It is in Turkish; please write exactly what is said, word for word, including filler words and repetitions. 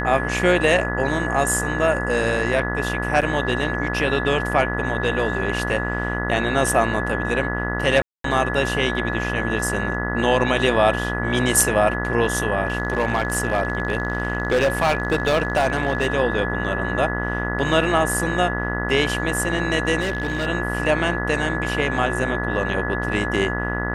Abi şöyle, onun aslında e, yaklaşık her modelin üç ya da dört farklı modeli oluyor işte. Yani nasıl anlatabilirim? Telefonlarda şey gibi düşünebilirsin. Normali var, minisi var, prosu var, Pro Max'ı var gibi. Böyle farklı dört tane modeli oluyor bunların da. Bunların aslında değişmesinin nedeni, bunların filament denen bir şey malzeme kullanıyor bu üç D